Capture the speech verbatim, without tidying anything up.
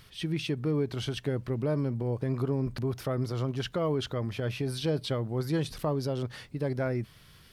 Rzeczywiście były troszeczkę problemy, bo ten grunt był w trwałym zarządzie szkoły, szkoła musiała się zrzec, trzeba było zdjąć trwały zarząd i tak dalej.